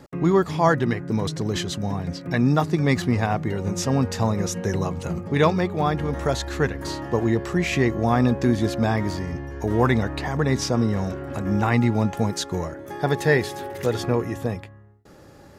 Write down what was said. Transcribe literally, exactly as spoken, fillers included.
We work hard to make the most delicious wines, and nothing makes me happier than someone telling us they love them. We don't make wine to impress critics, but we appreciate Wine Enthusiast magazine awarding our Cabernet Sauvignon a ninety-one point score. Have a taste. Let us know what you think.